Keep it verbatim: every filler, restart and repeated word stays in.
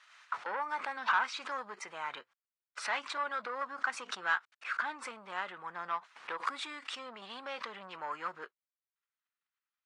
大型のハーシ動物である。最長の頭部化石は不完全であるものの ろくじゅうきゅうミリメートル にも及ぶ。